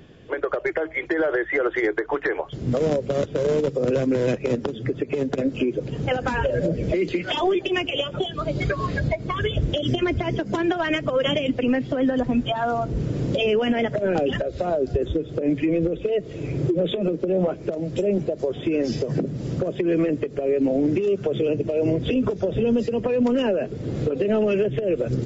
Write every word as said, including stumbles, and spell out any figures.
Capital Quintela decía lo siguiente, escuchemos. Vamos a pagar deuda con el hambre de la gente, entonces que se queden tranquilos. Se va a pagar. Sí, sí. La última que le hacemos, ¿usted sabe el tema, muchachos, cuándo van a cobrar el primer sueldo de los empleados eh, bueno, de la provincia? Falta, falta, eso está imprimiéndose y nosotros tenemos hasta un treinta por ciento. Posiblemente paguemos un diez, posiblemente paguemos un cinco, posiblemente no paguemos nada, lo tengamos en reserva.